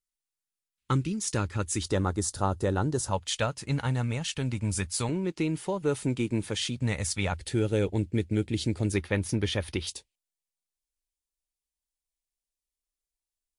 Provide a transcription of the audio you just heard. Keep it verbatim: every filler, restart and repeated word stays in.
Am Dienstag hat sich der Magistrat der Landeshauptstadt in einer mehrstündigen Sitzung mit den Vorwürfen gegen verschiedene S W-Akteure und mit möglichen Konsequenzen beschäftigt.